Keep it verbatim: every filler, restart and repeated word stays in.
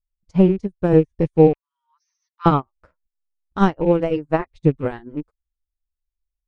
taint of both before arc. I all a vector brand.